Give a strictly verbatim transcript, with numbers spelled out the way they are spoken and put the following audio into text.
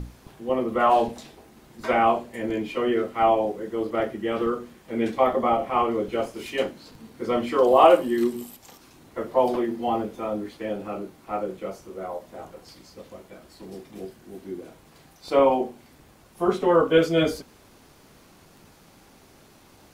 one of the valves out and then show you how it goes back together, and then talk about how to adjust the shims. Because I'm sure a lot of you have probably wanted to understand how to how to adjust the valve tappets and stuff like that. So we'll we'll, we'll do that. So first order of business.